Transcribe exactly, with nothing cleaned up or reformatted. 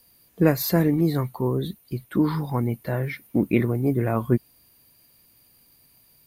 La salle mise en cause est toujours en étage ou éloignée de la rue.